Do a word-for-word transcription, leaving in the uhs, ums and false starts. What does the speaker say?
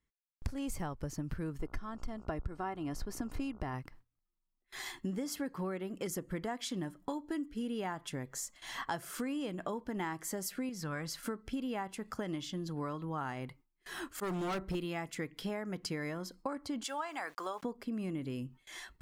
Please help us improve the content by providing us with some feedback. This recording is a production of Open Pediatrics, a free and open access resource for pediatric clinicians worldwide. For more pediatric care materials or to join our global community,